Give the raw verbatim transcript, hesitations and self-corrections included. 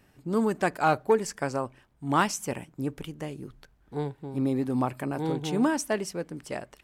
Ну, мы так, а Коля сказал, мастера не предают. Угу. Имея в виду Марка Анатольевича. Угу. И мы остались в этом театре.